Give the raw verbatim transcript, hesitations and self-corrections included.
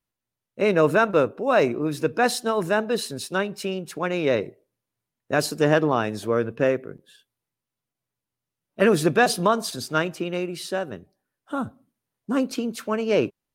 Hey, November, boy, it was the best November since nineteen twenty-eight. That's what the headlines were in the papers. And it was the best month since nineteen eighty-seven. Huh, nineteen twenty-eight.